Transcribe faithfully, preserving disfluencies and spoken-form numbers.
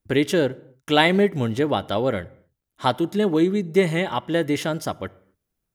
Temperature, climate म्हणजे वातावरण. हातूंतलें वैविध्य हें आपल्या देशांत सांपड